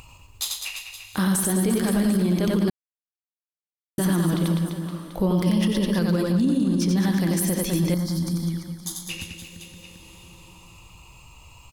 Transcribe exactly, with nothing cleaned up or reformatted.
ahasandika banyenda zahamuriro konka enjura kagwa nyingi n'aha kanisa tinda